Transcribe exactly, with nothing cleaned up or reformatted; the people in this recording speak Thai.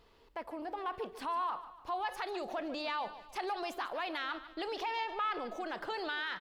แต่คุณก็ต้องรับผิดชอบเพราะว่าฉันอยู่คนเดียวฉันลงไปสระว่ายน้ำแล้วมีแค่แม่บ้านของคุณอ่ะขึ้นมา